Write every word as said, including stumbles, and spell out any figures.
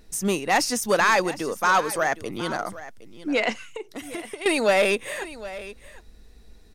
It's me. That's just what I would do if I was rapping, you know. Yeah. Anyway, anyway.